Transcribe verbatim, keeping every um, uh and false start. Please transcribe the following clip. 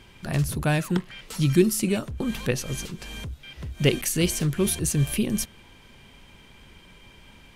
einzugreifen, die günstiger und besser sind. Der X sechzehn Plus ist empfehlenswert